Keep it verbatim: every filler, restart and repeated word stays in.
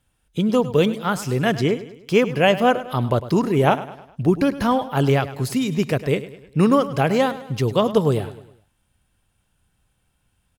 ᱤᱧ ᱫᱚ ᱵᱟᱹᱧ ᱟᱸᱥ ᱞᱮᱱᱟ ᱡᱮ ᱠᱮᱵ ᱰᱨᱟᱭᱵᱷᱟᱨ ᱟᱢᱵᱟᱛᱛᱩᱨ ᱨᱮᱭᱟᱜ ᱵᱩᱴᱟᱹ ᱴᱷᱟᱶ ᱟᱞᱮᱭᱟᱜ ᱠᱩᱥᱤ ᱤᱫᱤ ᱠᱟᱛᱮ ᱱᱩᱱᱟᱹᱜ ᱫᱟᱲᱮᱭᱟᱱ ᱡᱚᱜᱟᱣ ᱫᱚᱦᱚᱭᱟ ᱾